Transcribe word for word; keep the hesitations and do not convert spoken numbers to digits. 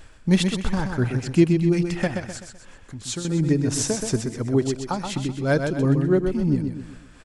Mister Packer has given you a task concerning the necessity of which I should be glad to learn your opinion.